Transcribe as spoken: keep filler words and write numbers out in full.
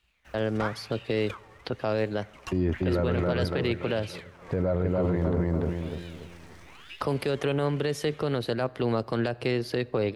Almas, ok, toca verla. Sí, sí, es la, bueno la, para la, las la, películas. Te la recomiendo. ¿Con qué otro nombre se conoce la pluma con la que se juega